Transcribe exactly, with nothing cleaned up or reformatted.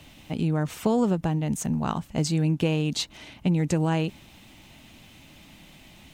that you are full of abundance and wealth as you engage in your delight